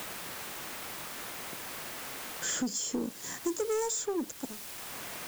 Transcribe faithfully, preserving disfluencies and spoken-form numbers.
Шучу. Это была шутка.